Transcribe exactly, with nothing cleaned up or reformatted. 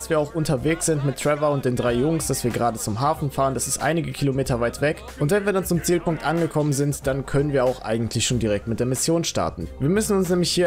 dass wir auch unterwegs sind mit Trevor und den drei Jungs, dass wir gerade zum Hafen fahren. Das ist einige Kilometer weit weg. Und wenn wir dann zum Zielpunkt angekommen sind, dann können wir auch eigentlich schon direkt mit der Mission starten. Wir müssen uns nämlich hier